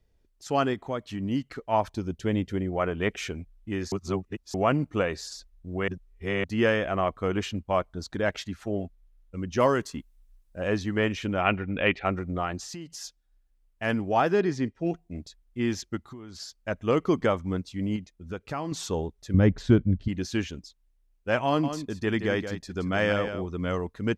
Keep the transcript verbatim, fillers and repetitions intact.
Tshwane, quite unique after the twenty twenty-one election, is the one place where D A and our coalition partners could actually form a majority. Uh, as you mentioned, one hundred eight, one hundred nine seats. And why that is important is because at local government, you need the council to make certain key decisions. They aren't, aren't delegated, delegated to the mayor, the mayor or the mayoral committee.